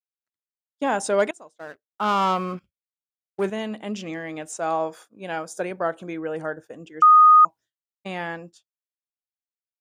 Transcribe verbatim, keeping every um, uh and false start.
Yeah, so I guess I'll start. Um, within engineering itself, you know, study abroad can be really hard to fit into your and